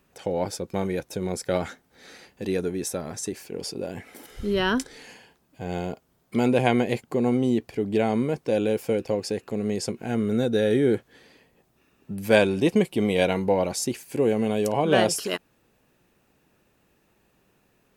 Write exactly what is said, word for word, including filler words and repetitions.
ha så att man vet hur man ska redovisa siffror och sådär. Ja. Eh, men det här med ekonomiprogrammet eller företagsekonomi som ämne, det är ju väldigt mycket mer än bara siffror. Jag menar, jag har läst... Verkligen.